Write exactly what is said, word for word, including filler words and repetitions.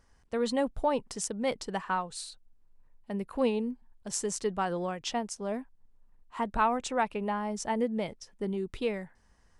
There was no point to submit to the House, and the Queen, assisted by the Lord Chancellor, had power to recognize and admit the new peer.